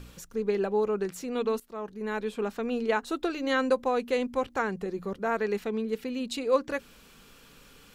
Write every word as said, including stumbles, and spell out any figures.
Scrive il lavoro del Sinodo straordinario sulla famiglia, sottolineando poi che è importante ricordare le famiglie felici oltre